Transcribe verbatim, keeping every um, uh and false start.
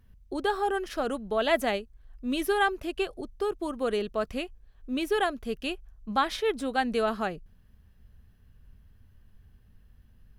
উদাহরণস্বরূপ বলা যায়, মিজোরাম থেকে উত্তর পূর্ব রেলপথে মিজোরাম থেকে বাঁশের জোগান দেওয়া হয়।